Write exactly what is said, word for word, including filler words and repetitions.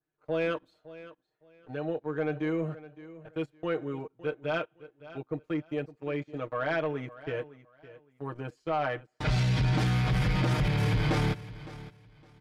clamps, clamps, and then what we're going to do at this point, we will, th that will complete the installation of our Adelief kit for this side.